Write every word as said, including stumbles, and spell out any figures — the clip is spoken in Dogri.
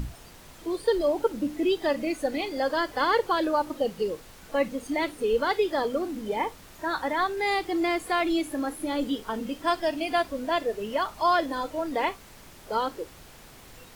तुस लोक बिक्री करदे समें लगातार फालो अप करदे हो, पर जिसलै सेवा दी गल्ल होंदी ऐ तां अरामै कन्नै साढ़ियें समस्याएं गी अनदिक्खा करने दा तुं'दा रवैया हौलनाक होंदा ऐ। गाह्क